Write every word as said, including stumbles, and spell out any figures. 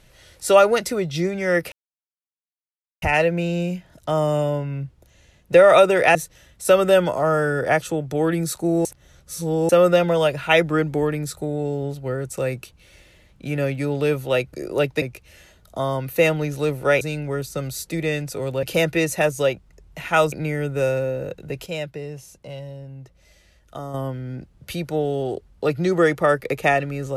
So I went to a junior academy. Um, there are other, as some of them are actual boarding schools. So some of them are like hybrid boarding schools where it's like, you know, you'll live like, like the, um, families live right where some students or like campus has like housing near the, the campus, and, um, people like Newbury Park Academy is like,